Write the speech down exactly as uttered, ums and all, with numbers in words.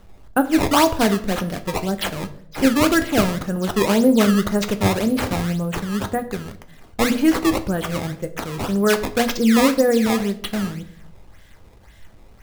Of the small party present at this lecture, Sir Gilbert Harrington was the only one who testified any strong emotion respecting it, and his displeasure and vexation were expressed in no very measured terms.